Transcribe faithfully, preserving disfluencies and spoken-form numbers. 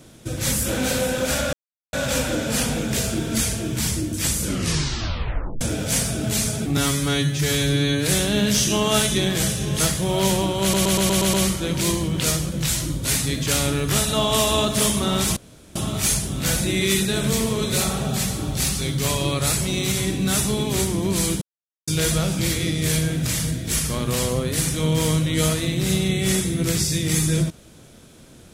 نمک عشق اگه نخورده بودم، اگه کربلا تو من ندیده بودم، روزگارم این نبود لبقیه، کارای دنیاییم رسیده